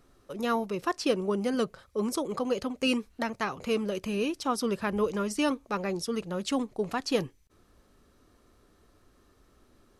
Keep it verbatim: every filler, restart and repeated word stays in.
nhau về phát triển nguồn nhân lực, ứng dụng công nghệ thông tin đang tạo thêm lợi thế cho du lịch Hà Nội nói riêng và ngành du lịch nói chung cùng phát triển.